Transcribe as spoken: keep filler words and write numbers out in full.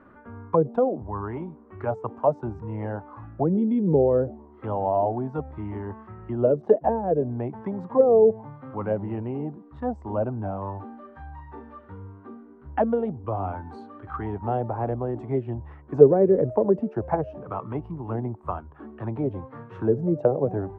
But don't worry, Gus the Plus is near. When you need more, he'll always appear. He loves to add and make things grow. Whatever you need, just let him know. Emily Barnes, the creative mind behind Emily Education, is a writer and former teacher passionate about making learning fun and engaging. She lives in Utah with her